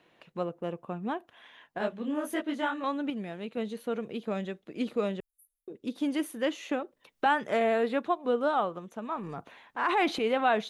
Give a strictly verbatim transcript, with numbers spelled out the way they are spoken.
balıkları koymak. Ee, bunu nasıl yapacağımı onu bilmiyorum. İlk önce sorum ilk önce ilk önce İkincisi de şu. Ben e, Japon balığı aldım, tamam mı? Ha, Her şeyde var işte.